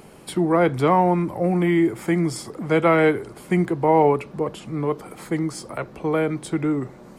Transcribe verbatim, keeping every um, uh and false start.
to write down only things that I think about, but not things I plan to do.